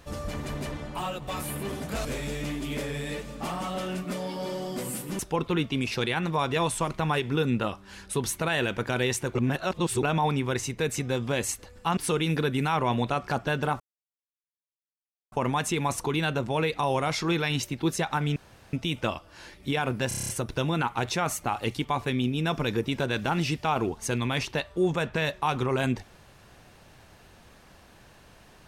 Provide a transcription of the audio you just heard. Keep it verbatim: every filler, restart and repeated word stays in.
Sportului timișorean va avea o soartă mai blândă, sub straiele pe care este problema Universității de Vest. Sorin Grădinaru a mutat catedra formației masculine de volei a orașului la instituția amintită, iar de săptămâna aceasta echipa feminină pregătită de Dan Jitaru se numește U V T Agroland